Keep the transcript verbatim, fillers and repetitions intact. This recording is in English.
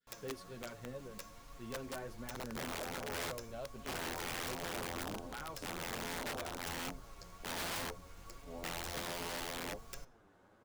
basically about him and the young guys mad underneath showing up and just wow.